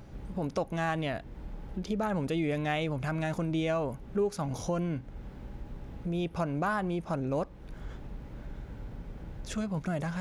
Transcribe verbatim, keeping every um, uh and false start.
ผมตกงานเนี่ยที่บ้านผมจะอยู่ยังไงผมทำงานคนเดียวลูกสองคนมีผ่อนบ้านมีผ่อนรถช่วยผมหน่อยนะครับ